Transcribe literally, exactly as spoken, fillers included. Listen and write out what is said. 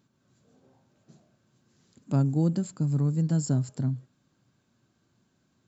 погода в коврове на завтра